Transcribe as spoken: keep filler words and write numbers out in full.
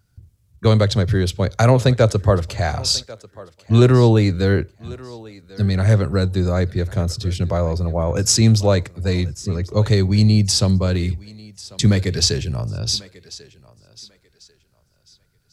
going back to my previous point, I don't think that's a part of C A S. Literally, there. I mean, I haven't read through the I P F Constitution and bylaws in a while. It seems like they like, okay, we need somebody to make a decision on this.